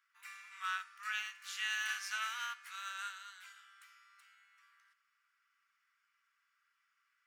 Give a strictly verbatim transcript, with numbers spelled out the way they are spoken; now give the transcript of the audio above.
My bridges are burned.